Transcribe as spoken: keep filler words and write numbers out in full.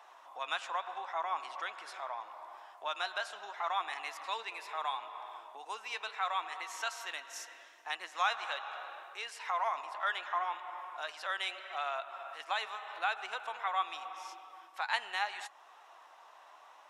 وَمَشْرَبُهُ حَرَام, his drink is haram. وَمَلْبَسُهُ حَرَام, and his clothing is haram. وَغُذِيَ بِالْحَرَام, and his sustenance and his livelihood is haram. He's earning haram, uh, he's earning uh, his liv livelihood from haram means. فَأَنَّا